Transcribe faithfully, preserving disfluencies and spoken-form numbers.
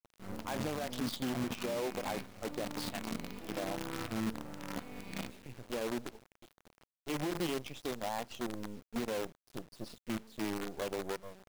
I've never actually seen the show, but I, I get the sense, you know. Yeah, it would, it would be interesting, actually, you know, to, to speak to other women